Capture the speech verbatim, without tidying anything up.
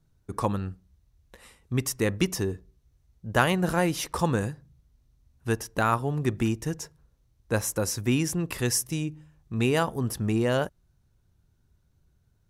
gekommen. Mit der Bitte, dein Reich komme, wird darum gebetet, dass das Wesen Christi mehr und mehr